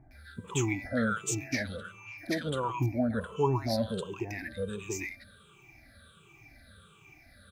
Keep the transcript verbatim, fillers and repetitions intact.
between parents and children. Children are often born with horizontal identity. That is, they